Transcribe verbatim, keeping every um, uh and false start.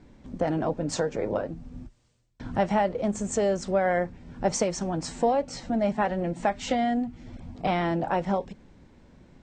than an open surgery would. I've had instances where I've saved someone's foot when they've had an infection, and I've helped